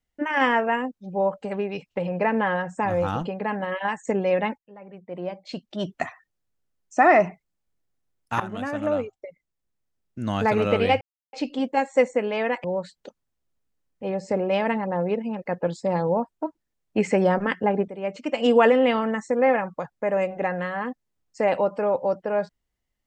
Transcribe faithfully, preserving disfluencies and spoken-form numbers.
Nada, vos que viviste en Granada, sabes Ajá. que en Granada celebran la gritería chiquita, ¿sabes? Ah, no, ¿Alguna esa vez no lo la. viste? No, La esa no la gritería vi. chiquita se celebra en agosto. Ellos celebran a la Virgen el catorce de agosto y se llama la gritería chiquita. Igual en León la celebran, pues, pero en Granada, o sea, otro, otro